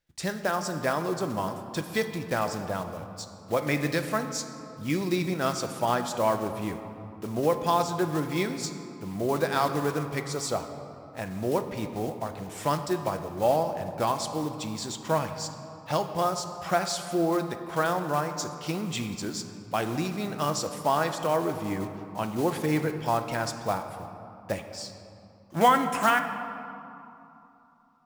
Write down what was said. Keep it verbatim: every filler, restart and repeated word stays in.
ten thousand downloads a month to fifty thousand downloads. What made the difference? You leaving us a five-star review. The more positive reviews, the more the algorithm picks us up, and more people are confronted by the law and gospel of Jesus Christ. Help us press forward the crown rights of King Jesus by leaving us a five-star review on your favorite podcast platform. Thanks. One track